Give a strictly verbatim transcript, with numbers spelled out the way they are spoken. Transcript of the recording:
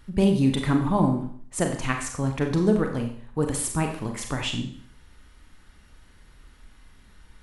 beg you to come home," said the tax collector deliberately, with a spiteful expression.